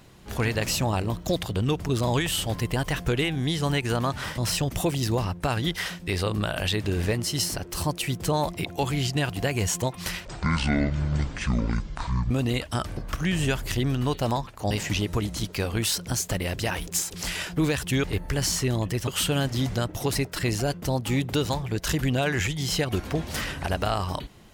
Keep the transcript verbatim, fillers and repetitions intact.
Projets d'action à l'encontre d'un opposant russe ont été interpellés, mis en examen en détention provisoire à Paris. Des hommes âgés de vingt-six à trente-huit ans et originaires du Daghestan. Des hommes qui auraient pu mener un ou plusieurs crimes, notamment contre les réfugiés politiques russes installés à Biarritz. L'ouverture est placée en détention ce lundi d'un procès très attendu devant le tribunal judiciaire de Pau. À la barre